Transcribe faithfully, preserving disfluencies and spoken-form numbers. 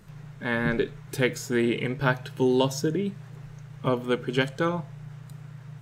and it takes the impact velocity of the projectile